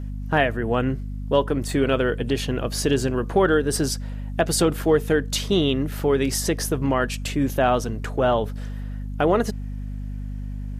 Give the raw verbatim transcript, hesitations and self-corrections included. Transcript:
Hi everyone, welcome to another edition of Citizen Reporter. This is episode four thirteen for the sixth of March two thousand twelve. I wanted to